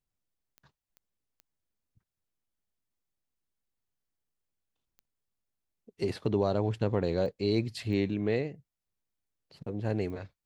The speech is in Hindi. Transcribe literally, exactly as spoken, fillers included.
इसको दोबारा पूछना पड़ेगा। एक झील में, समझा नहीं मैं।